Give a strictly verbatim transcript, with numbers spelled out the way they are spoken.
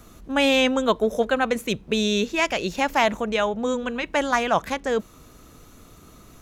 เมย์มึงกับกูคบกันมาเป็นสิบปีเฮี้ยกับอีแค่แฟนคนเดียวมึงมันไม่เป็นไรหรอกแค่เจอ